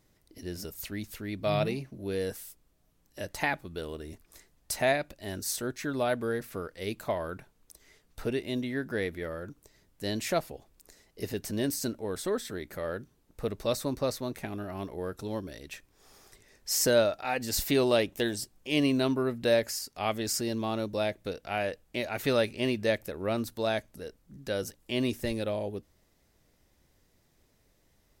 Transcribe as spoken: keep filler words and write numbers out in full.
It is a three three body mm-hmm. with a tap ability. Tap and search your library for a card, put it into your graveyard, then shuffle. If it's an instant or sorcery card, put a plus one plus one counter on Auric Lore Mage. So I just feel like there's any number of decks, obviously in mono black, but I I feel like any deck that runs black that does anything at all with